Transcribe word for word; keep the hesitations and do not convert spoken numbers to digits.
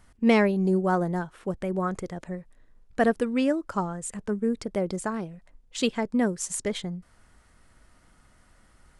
Mary knew well enough what they wanted of her, but of the real cause at the root of their desire she had no suspicion.